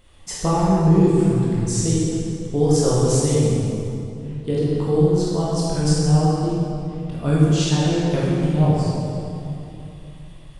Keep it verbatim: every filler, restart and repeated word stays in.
far removed from conceit or self-esteem, yet it causes one's personality to overshadow everything else.